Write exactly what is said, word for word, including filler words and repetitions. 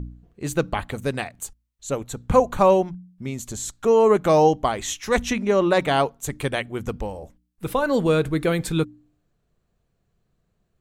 is the back of the net. So to poke home means to score a goal by stretching your leg out to connect with the ball. The final word we're going to look